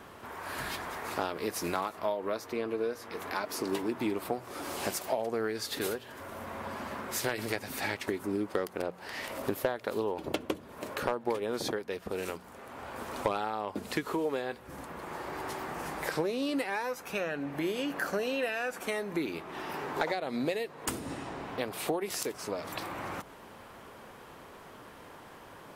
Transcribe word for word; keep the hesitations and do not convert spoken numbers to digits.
Um, it's not all rusty under this. It's absolutely beautiful. That's all there is to it. It's not even got the factory glue broken up. In fact, that little cardboard insert they put in them. Wow, too cool, man. Clean as can be, clean as can be. I got a minute and forty-six left.